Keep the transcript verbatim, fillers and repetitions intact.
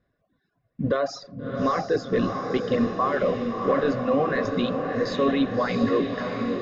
Thus, Marthasville became part of what is known as the Missouri Wine Route.